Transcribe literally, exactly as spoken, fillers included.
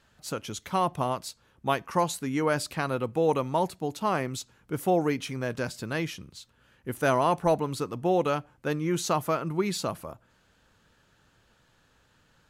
such as car parts, might cross the U S Canada border multiple times before reaching their destinations. If there are problems at the border, then you suffer and we suffer.